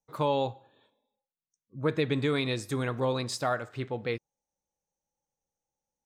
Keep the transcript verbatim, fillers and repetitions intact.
what they've been doing is doing a rolling start of people based